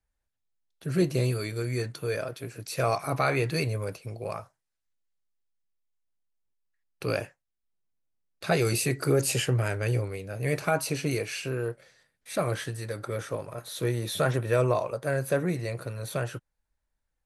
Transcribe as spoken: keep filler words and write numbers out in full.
就瑞典有一个乐队啊，就是叫阿巴乐队，你有没有听过啊？对，他有一些歌其实蛮蛮有名的，因为他其实也是上个世纪的歌手嘛，所以算是比较老了，但是在瑞典可能算是。